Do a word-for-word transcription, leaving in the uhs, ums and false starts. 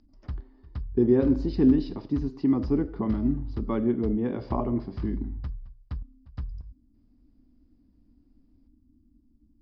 Wir werden sicherlich auf dieses Thema zurückkommen, sobald wir über mehr Erfahrung verfügen.